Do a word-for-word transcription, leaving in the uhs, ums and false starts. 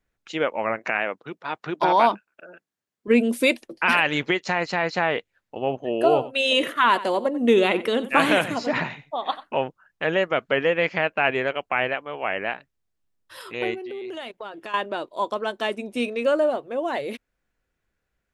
ที่แบบออกกำลังกายแบบพึบพับพึบอ๋อพับอ่ะริงฟิตอ่ารีเฟรชใช่ใช่ใช่ผมว่าโอ้โห ก็มีค่ะแต่ว่ามันเหนื่อยเกิน เอไปอค่ะมันใช่อ๋อผมเล่นแบบไปเล่นได้แค่ตาเดียวแล้วก็ไปแล้วไม่ไหวแล้วเหนื่อมันมันยจริง ดูเหนื่อยกว่าการแบบออกกำลังกายจริงๆนี่ก็เลยแบบไม่ไหว